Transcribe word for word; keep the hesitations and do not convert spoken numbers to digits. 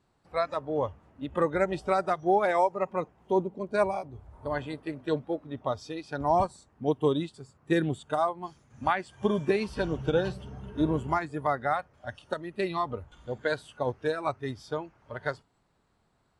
Estrada boa. E programa Estrada Boa é obra para todo quanto é lado. Então a gente tem que ter um pouco de paciência, nós, motoristas, termos calma, mais prudência no trânsito, irmos mais devagar. Aqui também tem obra. Eu peço cautela, atenção, para que as